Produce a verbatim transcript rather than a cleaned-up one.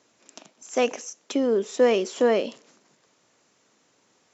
six two 岁岁